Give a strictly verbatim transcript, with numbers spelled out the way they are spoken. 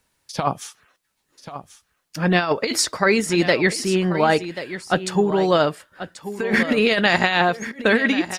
It's tough. It's tough. I know. It's crazy know, that you're seeing like that you're seeing a total like of a total thirty of and a half, thirty-two